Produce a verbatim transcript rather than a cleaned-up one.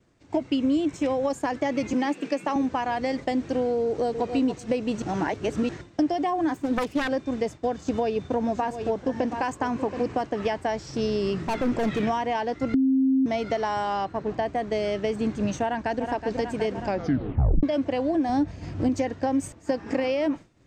Copii mici, o saltea de gimnastică sau un paralel pentru uh, copii mici, baby gym. Întotdeauna sunt, voi fi alături de sport și voi promova sportul, pentru că asta am făcut toată viața și fac în continuare alături de mei de la Facultatea de Vest din Timișoara, în cadrul Facultății de Educație. Împreună încercăm să creăm